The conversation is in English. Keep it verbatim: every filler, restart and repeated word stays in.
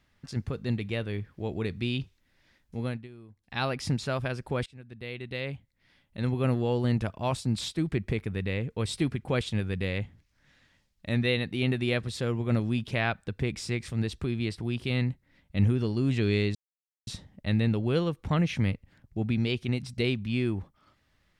and put them together, what would it be? We're going to do Alex himself has a question of the day today, and then we're going to roll into Austin's stupid pick of the day, or stupid question of the day. And then at the end of the episode, we're going to recap the pick six from this previous weekend and who the loser is. And then the Wheel of Punishment will be making its debut